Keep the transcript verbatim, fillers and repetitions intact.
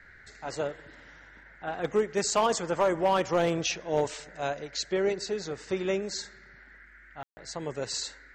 As a, a group this size with a very wide range of uh, experiences, of feelings, uh, some of us